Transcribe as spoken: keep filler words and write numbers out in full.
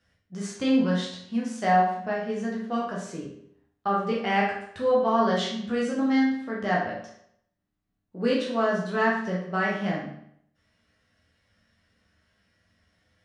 distinguished himself by his advocacy of the act to abolish imprisonment for debt, which was drafted by him.